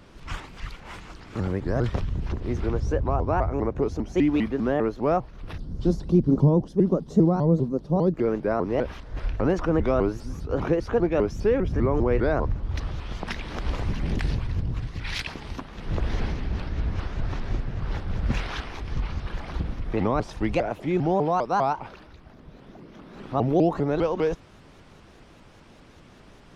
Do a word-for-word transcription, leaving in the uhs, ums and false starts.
There we go. He's going to sit like that. I'm going to put some seaweed in there as well, just to keep him close. We've got two hours of the tide going down yet, and it's going to go. It's going to go a seriously long way down. Be nice if we get a few more like that. I'm walking a little bit.